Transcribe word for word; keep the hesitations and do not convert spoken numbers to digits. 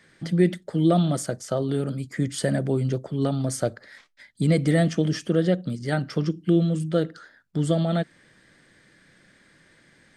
antibiyotik kullanmasak, sallıyorum iki üç sene boyunca kullanmasak yine direnç oluşturacak mıyız? Yani çocukluğumuzda bu zamana